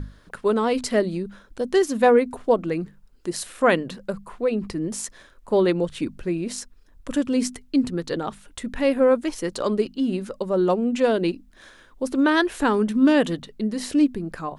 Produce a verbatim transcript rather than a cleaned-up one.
when I tell you that this very Quadling, this friend, acquaintance, call him what you please, but at least intimate enough to pay her a visit on the eve of a long journey, was the man found murdered in the sleeping car